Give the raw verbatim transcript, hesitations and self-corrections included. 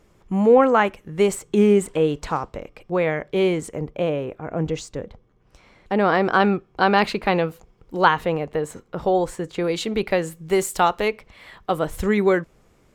More like this is a topic, where is and a are understood. I know I'm I'm I'm actually kind of laughing at this whole situation because this topic of a three-word